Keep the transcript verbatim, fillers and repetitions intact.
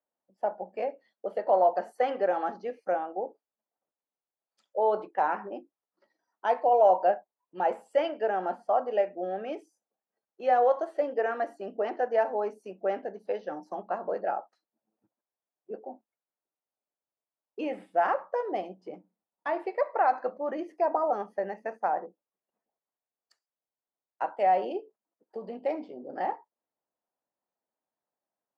Sabe por quê? Você coloca cem gramas de frango ou de carne, aí coloca mais cem gramas só de legumes e a outra cem gramas, cinquenta de arroz, cinquenta de feijão, são carboidratos. Viu? Exatamente. Aí fica prática, por isso que a balança é necessária. Até aí, tudo entendido, né?